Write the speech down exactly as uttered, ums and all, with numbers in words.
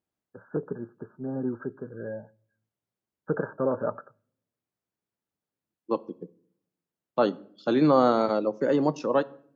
فكر استثماري وفكر فكر احترافي اكتر. بالظبط كده. طيب خلينا لو في اي ماتش قريب